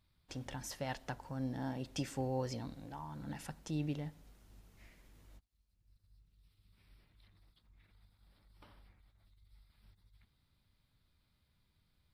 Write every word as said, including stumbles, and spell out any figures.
in trasferta con eh, i tifosi, no, no, non è fattibile.